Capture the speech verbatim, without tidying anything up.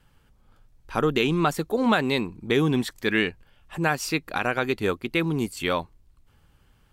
바로 내 입맛에 꼭 맞는 매운 음식들을 하나씩 알아가게 되었기 때문이지요.